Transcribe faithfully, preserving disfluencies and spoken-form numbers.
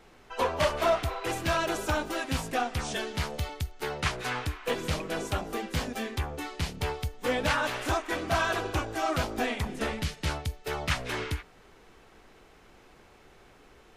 It's not a time for discussion. It's always something to do. We're not talking about a book or a painting.